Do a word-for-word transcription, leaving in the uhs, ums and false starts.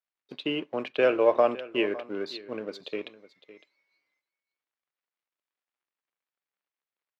und der Laurent Eötvös Universität.